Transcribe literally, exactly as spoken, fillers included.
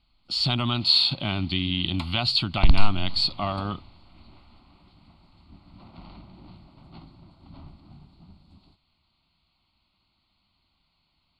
sentiment and the investor dynamics are